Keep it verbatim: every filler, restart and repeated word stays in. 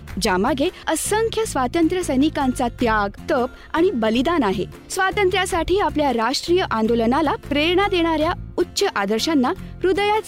ज्यामागे असंख्य स्वातंत्र्य सैनिकांचा त्याग, तप आणि बलिदान आहे. स्वातंत्र्यासाठी आपल्या राष्ट्रीय आंदोलनाला प्रेरणा देणाऱ्या उच्च आदर्शांना हृदयात